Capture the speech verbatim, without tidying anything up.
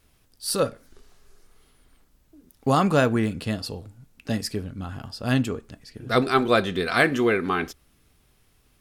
So, well, I'm glad we didn't cancel Thanksgiving at my house. I enjoyed Thanksgiving. I'm, I'm glad you did. I enjoyed it at mine.